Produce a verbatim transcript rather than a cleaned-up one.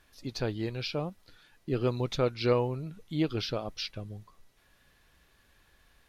italienischer, ihre Mutter Joan irischer Abstammung.